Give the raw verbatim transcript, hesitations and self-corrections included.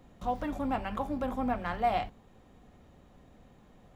เขาเป็นคนแบบนั้นก็คงเป็นคนแบบนั้นแหละ